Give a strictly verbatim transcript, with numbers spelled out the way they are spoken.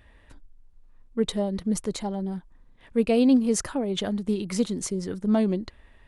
returned Mister Challoner, regaining his courage under the exigencies of the moment.